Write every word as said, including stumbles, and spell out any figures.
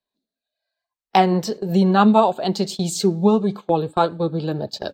And the number of entities who will be qualified will be limited.